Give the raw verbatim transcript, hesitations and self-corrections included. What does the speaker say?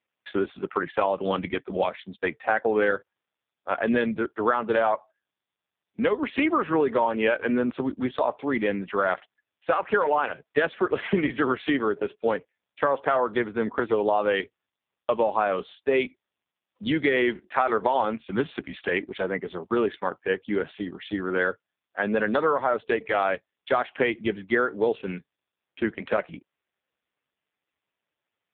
So this is a pretty solid one to get the Washington State tackle there. Uh, and then to, to round it out, no receivers really gone yet. And then so we, we saw three to end the draft. South Carolina desperately needs a receiver at this point. Charles Power gives them Chris Olave of Ohio State. You gave Tyler Vaughn to Mississippi State, which I think is a really smart pick, U S C receiver there. And then another Ohio State guy, Josh Pate, gives Garrett Wilson to Kentucky.